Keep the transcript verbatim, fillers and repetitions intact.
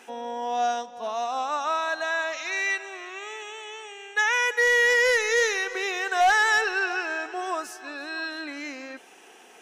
وقال إنني من المسلمين.